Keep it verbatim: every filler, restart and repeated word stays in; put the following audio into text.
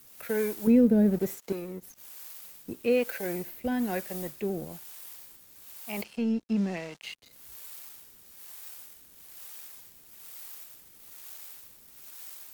crew wheeled over the stairs. The air crew flung open the door, and he emerged.